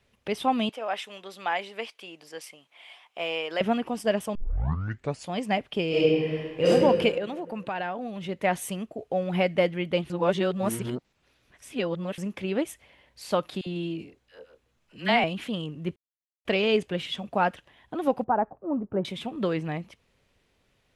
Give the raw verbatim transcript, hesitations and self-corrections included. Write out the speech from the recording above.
Pessoalmente, eu acho um dos mais divertidos, assim. É, levando em consideração limitações, né? Porque eu não vou, que- eu não vou comparar um G T A V ou um Red Dead Redemption dois. Eu não assisti, Uhum. eu não acho incríveis. Só que, né, enfim, de três, PlayStation quatro. Eu não vou comparar com um de PlayStation dois, né?